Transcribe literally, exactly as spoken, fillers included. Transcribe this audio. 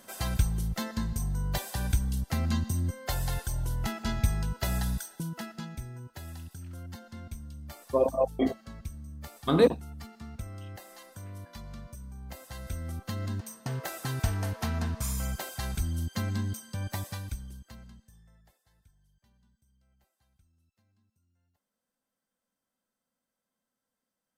¿Mande?